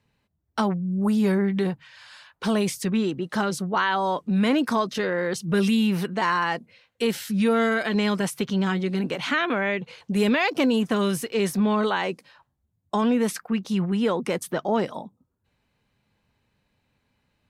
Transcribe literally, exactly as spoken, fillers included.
a weird place to be, because while many cultures believe that if you're a nail that's sticking out, you're going to get hammered, the American ethos is more like only the squeaky wheel gets the oil.